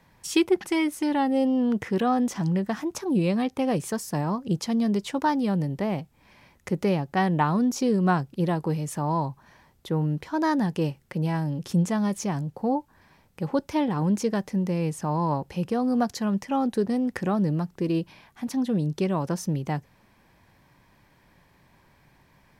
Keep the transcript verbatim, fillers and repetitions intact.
시드 재즈라는 그런 장르가 한창 유행할 때가 있었어요. 이천 년대 초반이었는데 그때 약간 라운지 음악이라고 해서 좀 편안하게 그냥 긴장하지 않고 호텔 라운지 같은 데에서 배경음악처럼 틀어두는 그런 음악들이 한창 좀 인기를 얻었습니다.